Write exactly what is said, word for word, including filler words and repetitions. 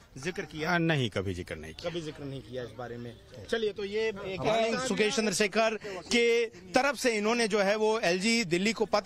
जिक्र किया? नहीं, कभी जिक्र नहीं किया, कभी जिक्र नहीं किया इस बारे में। चलिए, तो ये सुकेश चंद्रशेखर के तरफ से इन्होंने जो है वो एलजी दिल्ली को पत्र